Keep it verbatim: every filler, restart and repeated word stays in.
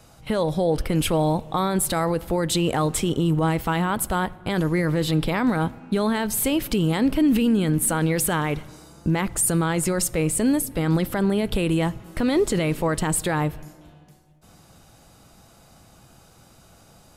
Hill Hold Control, OnStar with four G L T E Wi-Fi hotspot, and a rear vision camera, you'll have safety and convenience on your side. Maximize your space in this family-friendly Acadia. Come in today for a test drive.